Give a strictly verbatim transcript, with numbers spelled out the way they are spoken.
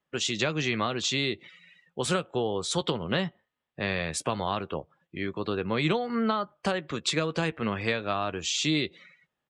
るし、ジャグジーもあるし、おそらくこう、外のね、えー、スパもあるということで、もういろんなタイプ、違うタイプの部屋があるし、